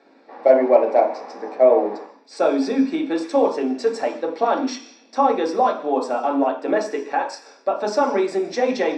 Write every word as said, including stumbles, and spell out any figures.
very well adapted to the cold. So zookeepers taught him to take the plunge. Tigers like water, unlike domestic cats, but for some reason J J